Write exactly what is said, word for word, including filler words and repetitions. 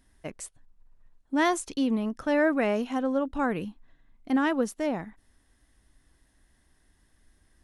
sixth. Last evening Clara Ray had a little party, and I was there.